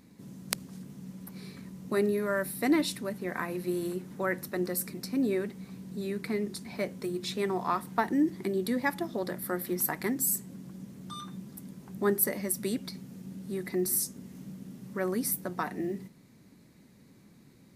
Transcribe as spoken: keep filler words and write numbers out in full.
When you are finished with your I V or it's been discontinued, you can hit the channel off button, and you do have to hold it for a few seconds. Once it has beeped, you can release the button